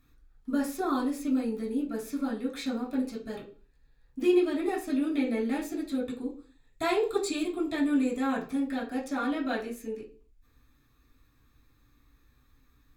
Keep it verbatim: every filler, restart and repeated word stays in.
Bus ఆలస్యమైందని bus వాళ్ళు క్షమాపణ చెప్పారు, దీని వలన అసలు నేనెళ్ళాల్సిన చోటుకు టైంకు చేరుకుంటానో లేదో అర్థం కాక చాలా బాధేసింది.